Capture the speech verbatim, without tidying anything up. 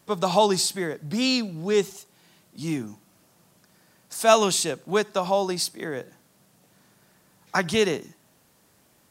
of the Holy Spirit be with you. Fellowship with the Holy Spirit. I get it.